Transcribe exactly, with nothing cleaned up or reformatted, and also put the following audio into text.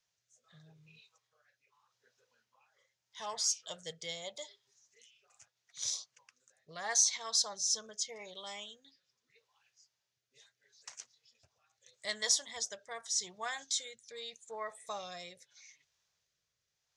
Um, House of the Dead. Last House on Cemetery Lane. And this one has the prophecy one, two, three, four, five.